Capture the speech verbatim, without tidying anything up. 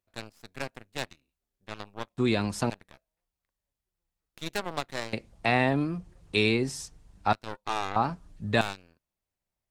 akan segera terjadi dalam waktu yang sangat dekat. Kita memakai am, is, atau are, dan